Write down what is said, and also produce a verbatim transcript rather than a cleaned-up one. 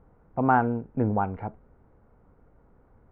ประมาณหนึ่งวันครับ